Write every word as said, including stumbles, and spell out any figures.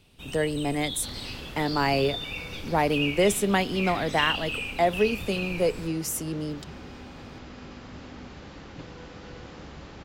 thirty minutes? Am I writing this in my email or that? Like everything that you see me